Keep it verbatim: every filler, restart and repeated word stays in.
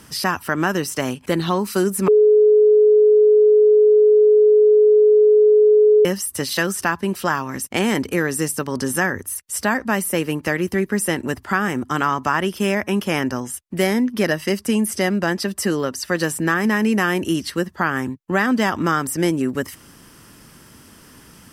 shop for Mother's Day, then Whole Foods gifts to show-stopping flowers and irresistible desserts. Start by saving thirty-three percent with Prime on all body care and candles. Then get a fifteen-stem bunch of tulips for just nine ninety-nine each with Prime. Round out Mom's menu with